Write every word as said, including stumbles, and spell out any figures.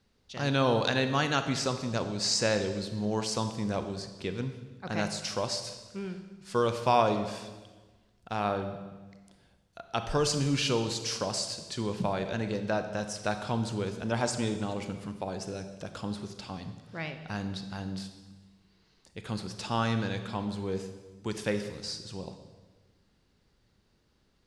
I know, and it might not be something that was said, it was more something that was given, okay. and that's trust. Mm. For a five, uh, a person who shows trust to a five, and again, that that's that comes with, and there has to be an acknowledgement from fives that that, that comes with time. Right. And and it comes with time, and it comes with, with faithfulness as well.